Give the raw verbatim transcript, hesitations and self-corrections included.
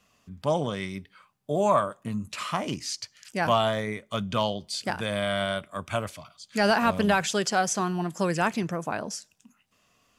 bullied or enticed yeah. by adults yeah. that are pedophiles. Yeah, that happened um, actually to us on one of Chloe's acting profiles.